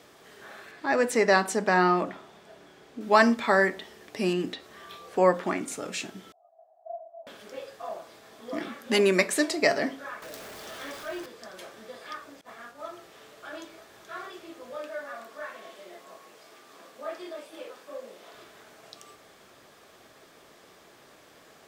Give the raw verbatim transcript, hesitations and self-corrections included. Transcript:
I would say that's about one part paint, four points lotion. Yeah. Then you mix it together.